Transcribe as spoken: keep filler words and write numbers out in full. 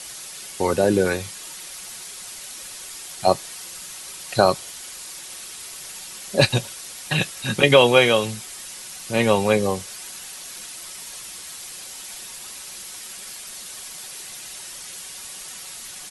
โอ้ได้เลยครับครับไม่งงไม่งงไม่งงไม่งง